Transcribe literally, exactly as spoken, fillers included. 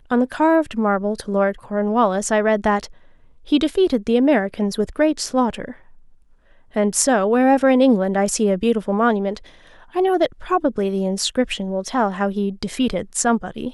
On the carved marble to Lord Cornwallis I read that he defeated the Americans with great slaughter. And so, wherever in England I see a beautiful monument, I know that probably the inscription will tell how he defeated somebody.